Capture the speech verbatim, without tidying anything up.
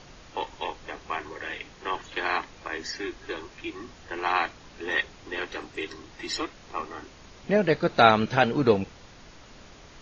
ออกออกจากบ้านบ่ได้นอกจากไปซื้อเครื่องกินตลาดและแนวจำเป็นที่สุดเท่านั้นแนวใดก็ตามท่านอุดม